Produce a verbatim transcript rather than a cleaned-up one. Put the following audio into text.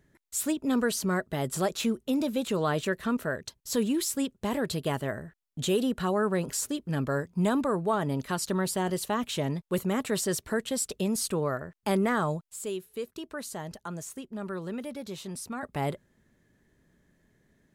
Sleep Number Smart Beds let you individualize your comfort so you sleep better together. J D Power ranks Sleep Number number one in customer satisfaction with mattresses purchased in-store. And now, save fifty percent on the Sleep Number Limited Edition Smart Bed